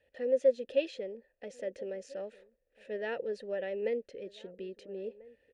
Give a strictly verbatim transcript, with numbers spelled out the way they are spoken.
Time is education, I said to myself, for that was what I meant it should be to me.